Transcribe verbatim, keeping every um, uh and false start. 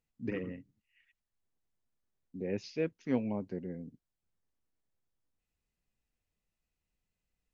네. 네, 에스에프 영화들은